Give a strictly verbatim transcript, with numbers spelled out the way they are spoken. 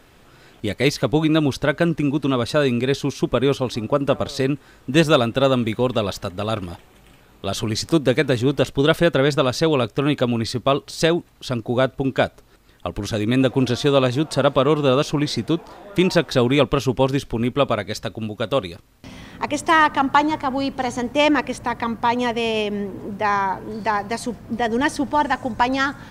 I aquells que puguin demostrar que han tingut una baixada d'ingressos superiors al cinquanta per cent des de l'entrada en vigor de l'estat d'alarma. La sol·licitud d'aquest ajut es podrà fer a través de la seu electrònica municipal seu sant cugat punt cat. El procediment de concessió de l'ajut serà per ordre de sol·licitud fins a exhaurir el pressupost disponible per a aquesta convocatòria. Aquesta campanya que avui presentem, aquesta campanya de, de, de, de, de donar suport, d'acompanyar